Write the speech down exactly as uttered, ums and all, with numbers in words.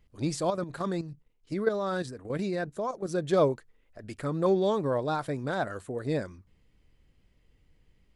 When he saw them coming, he realized that what he had thought was a joke had become no longer a laughing matter for him.